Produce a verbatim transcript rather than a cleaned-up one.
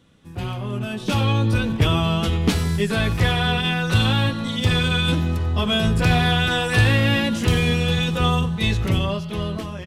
Paul chante een gun, is a gallant youth of intelligence.